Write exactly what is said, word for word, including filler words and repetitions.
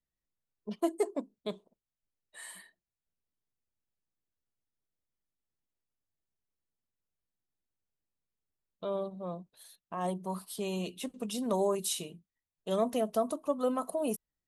Uhum. Ai, porque, tipo, de noite, eu não tenho tanto problema com isso.